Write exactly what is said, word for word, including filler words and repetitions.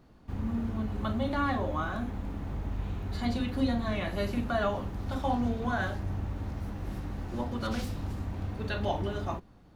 มันมันไม่ได้หรอวะใช้ชีวิตคือยังไงอ่ะใช้ชีวิตไปแล้วถ้าเขารู้อ่ะว่ากูจะไม่กูจะบอกเลิกเขา